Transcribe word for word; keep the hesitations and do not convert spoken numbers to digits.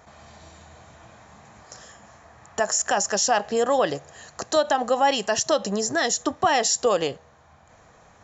Так сказка Шарк и Ролик. Кто там говорит? А что, ты не знаешь? Тупая, что ли?